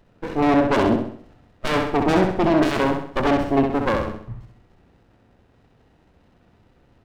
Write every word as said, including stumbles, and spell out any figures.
And then, as the density model eventually prevailed.